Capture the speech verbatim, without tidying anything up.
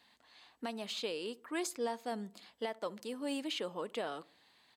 mà nhạc sĩ Chris Latham là tổng chỉ huy với sự hỗ trợ